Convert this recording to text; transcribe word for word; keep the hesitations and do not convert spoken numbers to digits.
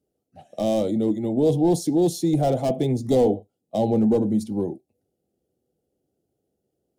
Uh, you know, you know, we'll we'll see we'll see how how things go um, when the rubber meets the road.